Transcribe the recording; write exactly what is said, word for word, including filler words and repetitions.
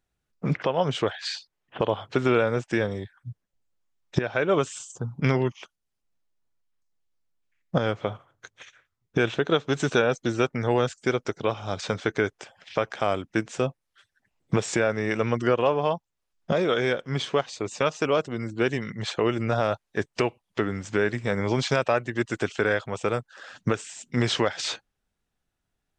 طعمها مش وحش صراحة، بيتزا بالأناناس دي يعني هي حلوة بس نقول. أيوة فاهم. هي الفكرة في بيتزا الأناناس بالذات إن هو ناس كتيرة بتكرهها عشان فكرة فاكهة على البيتزا. بس يعني لما تجربها، أيوة هي مش وحشة، بس في نفس الوقت بالنسبة لي مش هقول إنها التوب بالنسبة لي، يعني ما أظنش إنها تعدي بيتزا الفراخ مثلا، بس مش وحشة.